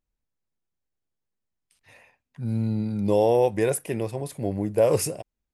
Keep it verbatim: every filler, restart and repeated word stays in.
Mm, No, vieras que no somos como muy dados